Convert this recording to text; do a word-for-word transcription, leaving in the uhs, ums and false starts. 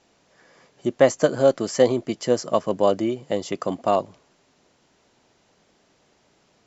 he pestered her to send him pictures of her body and she complied